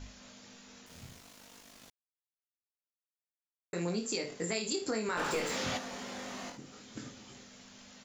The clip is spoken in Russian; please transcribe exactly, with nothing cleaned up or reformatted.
Иммунитет. Зайди в Play Market.